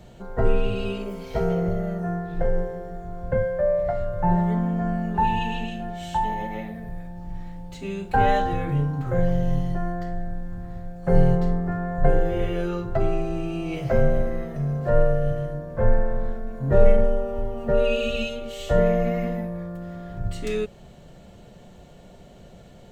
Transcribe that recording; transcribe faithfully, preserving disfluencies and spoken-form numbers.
Together in bread, it will be heaven. When we share to